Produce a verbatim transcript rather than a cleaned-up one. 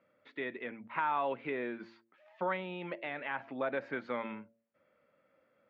in how his frame and athleticism